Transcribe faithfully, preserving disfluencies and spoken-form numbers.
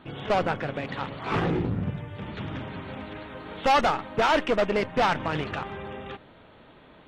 सौदा कर बैठा। सौदा प्यार के बदले प्यार पाने का।